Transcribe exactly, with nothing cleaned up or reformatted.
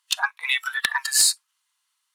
and enable it, and this